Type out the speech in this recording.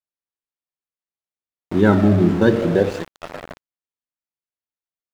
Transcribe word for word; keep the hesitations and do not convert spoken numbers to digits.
Я буду ждать тебя всегда.